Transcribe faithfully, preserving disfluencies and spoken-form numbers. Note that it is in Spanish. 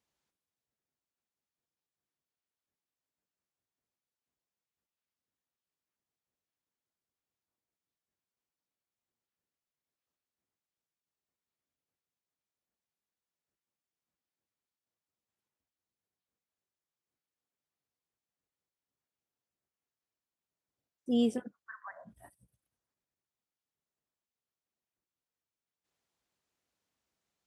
Sí, son súper bonitas.